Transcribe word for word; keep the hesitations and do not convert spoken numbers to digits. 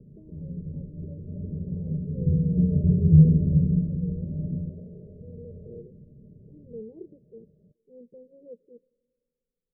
Entonces aquí